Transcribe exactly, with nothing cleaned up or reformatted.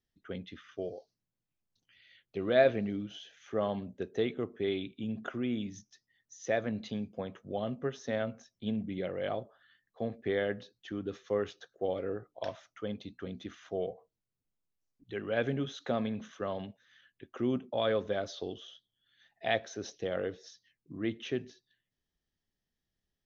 twenty-four. The revenues from the take-or-pay increased seventeen point one percent in B R L compared to the first quarter of twenty twenty-four. The revenues coming from the crude oil vessels access tariffs reached